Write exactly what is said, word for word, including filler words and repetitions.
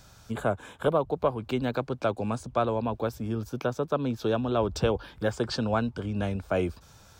Ikga re ba kopa ho kenya ka potlako masepala wa Makwasi Hills tla sa tsamaiso ya molaotheo ya section one three nine five.